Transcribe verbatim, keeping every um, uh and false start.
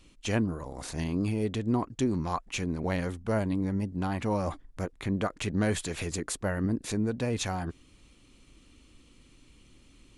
general thing, he did not do much in the way of burning the midnight oil, but conducted most of his experiments in the daytime.